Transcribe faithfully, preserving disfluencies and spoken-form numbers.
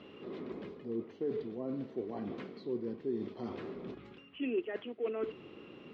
They will trade one for one, so they are trading par. 去你家住过呢？